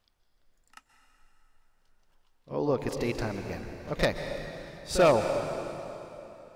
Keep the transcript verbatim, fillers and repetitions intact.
Oh look, it's daytime again. Okay, so